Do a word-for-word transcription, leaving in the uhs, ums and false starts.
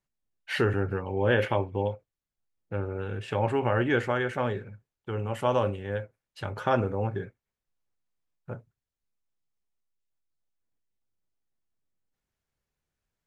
是是是，我也差不多。呃，小红书反正越刷越上瘾，就是能刷到你想看的东西。呃